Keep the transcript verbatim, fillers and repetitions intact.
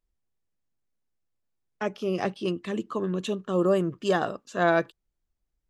Aquí aquí en Cali comemos chontaduro venteado, o sea,